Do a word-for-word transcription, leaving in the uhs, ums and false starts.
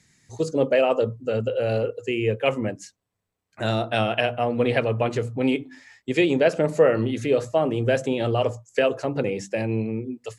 who's going to bail out the the the, uh, the government uh, uh, uh, when you have a bunch of when you if you're an investment firm, if you're a fund investing in a lot of failed companies, then the